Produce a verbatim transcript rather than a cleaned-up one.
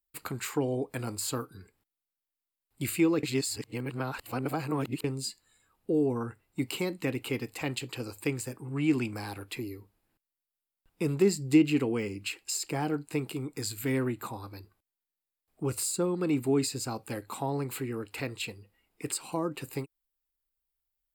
of control and uncertain. You feel like you or you can't dedicate attention to the things that really matter to you. In this digital age, scattered thinking is very common. With so many voices out there calling for your attention, it's hard to think